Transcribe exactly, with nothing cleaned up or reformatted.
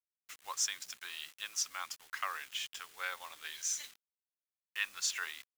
what seems to be insurmountable courage to wear one of these in the street